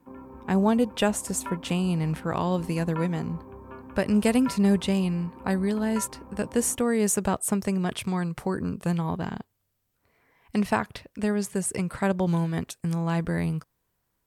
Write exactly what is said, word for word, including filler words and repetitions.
I wanted justice for Jane and for all of the other women. But in getting to know Jane, I realized that this story is about something much more important than all that. In fact, there was this incredible moment in the library.